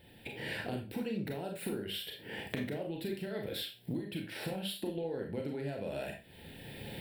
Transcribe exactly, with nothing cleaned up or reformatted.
on putting God first, and God will take care of us. We're to trust the Lord, whether we have a